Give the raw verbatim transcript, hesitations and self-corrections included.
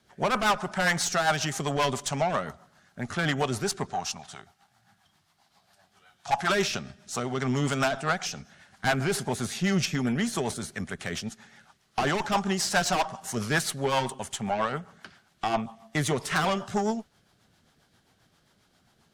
What about preparing strategy for the world of tomorrow? And clearly, what is this proportional to? Population. So we're going to move in that direction. And this, of course, has huge human resources implications. Are your companies set up for this world of tomorrow? Um, is your talent pool